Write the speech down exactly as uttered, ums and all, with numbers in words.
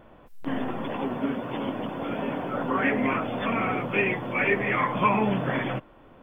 Bring my son, big baby, I'm hungry.